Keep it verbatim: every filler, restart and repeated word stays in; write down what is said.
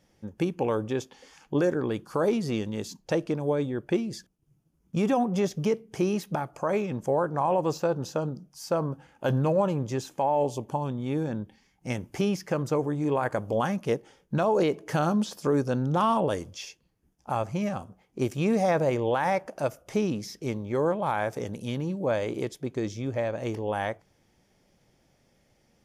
And people are just literally crazy and it's taking away your peace. You don't just get peace by praying for it and all of a sudden some, some anointing just falls upon you and, and peace comes over you like a blanket. No, it comes through the knowledge of Him. If you have a lack of peace in your life in any way, it's because you have a lack